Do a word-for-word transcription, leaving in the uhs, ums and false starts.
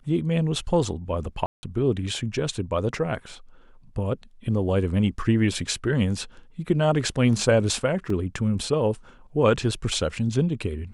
the ape-man was puzzled by the possibilities suggested by the tracks, but in the light of any previous experience, he could not explain satisfactorily to himself what his perceptions indicated.